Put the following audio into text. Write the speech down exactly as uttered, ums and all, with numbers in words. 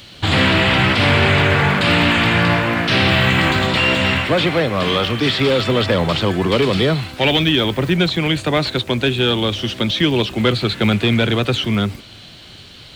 Flash F M, les notícies de les deu. Marcel Gorgori, bon dia. Hola, bon dia. El Partit Nacionalista Basc es planteja la suspensió de les converses que manté amb Berri Batasuna.